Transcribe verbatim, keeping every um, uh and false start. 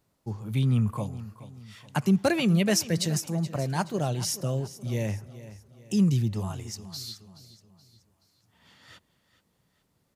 výnimkou. A tým prvým nebezpečenstvom pre naturalistov je individualizmus.